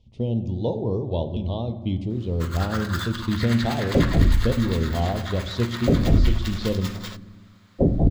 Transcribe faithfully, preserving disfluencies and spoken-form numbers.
Trend lower while lean hog futures are a dime and sixty cents higher. February hogs up sixty to sixty-seven.